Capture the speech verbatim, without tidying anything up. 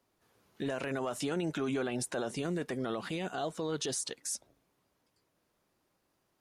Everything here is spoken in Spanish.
La renovación incluyó la instalación de tecnología Alpha Logistics.